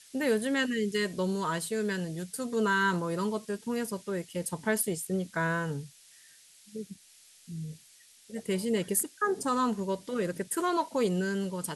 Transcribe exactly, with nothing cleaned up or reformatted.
근데 요즘에는 이제 너무 아쉬우면 유튜브나 뭐 이런 것들 통해서 또 이렇게 접할 수 있으니까. 음. 근데 대신에 이렇게 습관처럼 그것도 이렇게 틀어놓고 있는 거